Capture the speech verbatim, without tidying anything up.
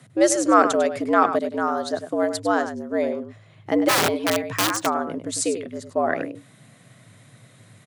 Missus Montjoy could not but acknowledge that Florence was in the room, and then Harry passed on in pursuit of his quarry.